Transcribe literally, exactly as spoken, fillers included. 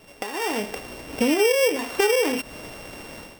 bad. Very funny.